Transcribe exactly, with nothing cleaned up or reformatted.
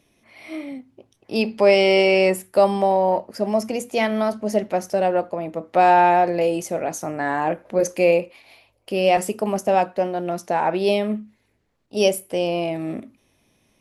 Y pues como somos cristianos, pues el pastor habló con mi papá, le hizo razonar, pues que, que así como estaba actuando no estaba bien. Y este,